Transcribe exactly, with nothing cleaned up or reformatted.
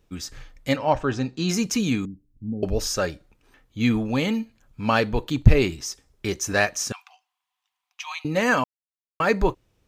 and offers an easy-to-use mobile site. You win, MyBookie pays. It's that simple. Join now. MyBookie